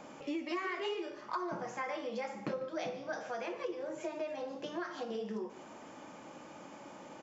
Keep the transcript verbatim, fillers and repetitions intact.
It's yeah, then you all of a sudden you just don't do any work for them, you don't send them anything. What can they do?